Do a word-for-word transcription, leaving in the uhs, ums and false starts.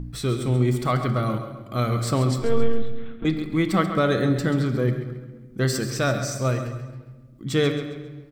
So, so we've talked about uh, someone's failures. We we talked about it in terms of like their success. Like J F